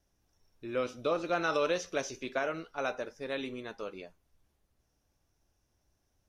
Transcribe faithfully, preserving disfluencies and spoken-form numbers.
Los dos ganadores clasificaron a la tercera eliminatoria.